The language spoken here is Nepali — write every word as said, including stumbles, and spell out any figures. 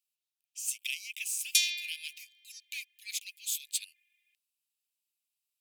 सिकाइएका सबै कुरामाथि उल्टै प्रश्न पो सोध्छन्।